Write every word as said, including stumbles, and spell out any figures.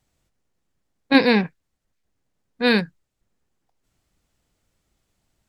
อืมอืมอืม